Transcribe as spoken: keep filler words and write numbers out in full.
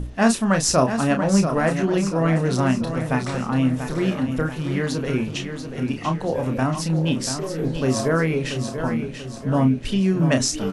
As for myself, As for I am myself, only gradually growing resigned to the fact that I am three and thirty years of age, and the uncle of a bouncing niece who plays variations upon Non più mesta.